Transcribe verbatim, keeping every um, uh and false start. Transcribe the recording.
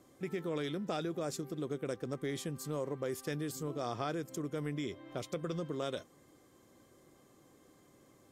Medical കോളേജിലും താലൂക്ക് ആശുപത്രിയിലൊക്കെ കിടക്കുന്ന പേഷ്യൻസിനോ അവരുടെ ബൈസ്റ്റാൻഡേഴ്സിനോ ഒക്കെ ആഹാരം എത്തിച്ചു കൊടുക്കാൻ വേണ്ടിയേ കഷ്ടപ്പെടുന്ന പിള്ളേരാ.